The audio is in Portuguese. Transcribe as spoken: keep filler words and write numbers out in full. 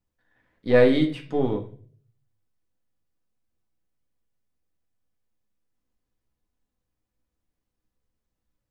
E aí, tipo,